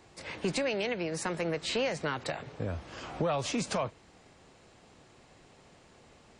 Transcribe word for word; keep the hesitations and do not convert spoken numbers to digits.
He's doing interviews, something that she has not done. Yeah. Well, she's talking.